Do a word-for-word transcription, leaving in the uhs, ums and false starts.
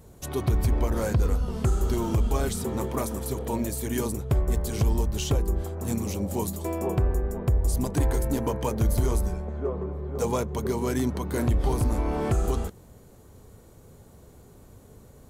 Что-то типа райдера. Ты улыбаешься напрасно, все вполне серьезно. Мне тяжело дышать, мне нужен воздух. Смотри, как с неба падают звезды. Давай поговорим, пока не поздно. Вот